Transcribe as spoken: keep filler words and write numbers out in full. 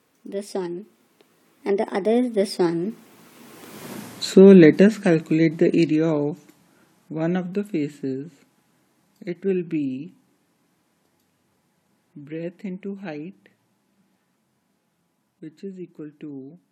the sun, and the other is the sun. So let us calculate the area of one of the faces. It will be breadth into height, which is equal to